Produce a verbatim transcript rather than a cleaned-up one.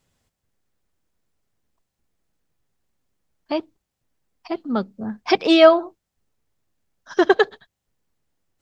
Hết, hết mực à? Hết yêu.